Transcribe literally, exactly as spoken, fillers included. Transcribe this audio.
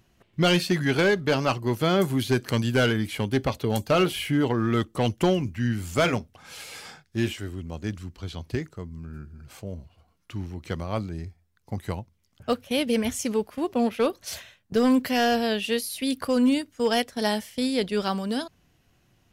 Marie Séguret, Bernard Gauvin, vous êtes candidat à l'élection départementale sur le canton du Vallon. Et je vais vous demander de vous présenter comme le font tous vos camarades et concurrents. Ok, bien merci beaucoup, bonjour. Donc, euh, je suis connue pour être la fille du ramoneur.